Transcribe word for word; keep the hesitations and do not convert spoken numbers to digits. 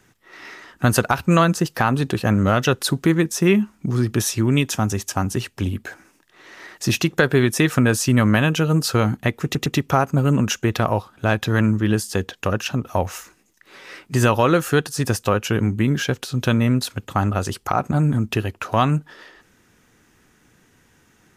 neunzehnhundertachtundneunzig kam sie durch einen Merger zu P W C, wo sie bis Juni zwanzig zwanzig blieb. Sie stieg bei P W C von der Senior Managerin zur Equity-Partnerin und später auch Leiterin Real Estate Deutschland auf. In dieser Rolle führte sie das deutsche Immobiliengeschäft des Unternehmens mit dreiunddreißig Partnern und Direktoren